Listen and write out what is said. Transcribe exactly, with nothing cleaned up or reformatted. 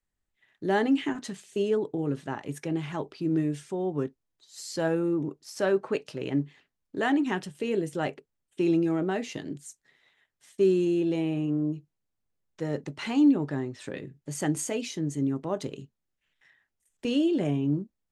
Learning how to feel all of that is going to help you move forward so, so quickly. And learning how to feel is like feeling your emotions, feeling the, the pain you're going through, the sensations in your body, feeling